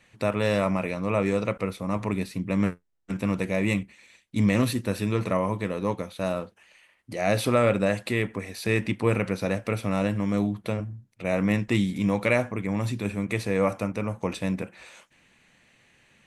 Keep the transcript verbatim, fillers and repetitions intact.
estarle amargando la vida a otra persona porque simplemente no te cae bien. Y menos si está haciendo el trabajo que le toca. O sea, ya eso la verdad es que pues ese tipo de represalias personales no me gustan realmente y, y no creas porque es una situación que se ve bastante en los call centers.